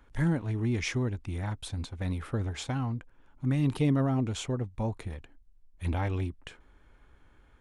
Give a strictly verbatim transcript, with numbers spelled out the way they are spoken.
Apparently reassured at the absence of any further sound, a man came around a sort of bulkhead, and I leaped.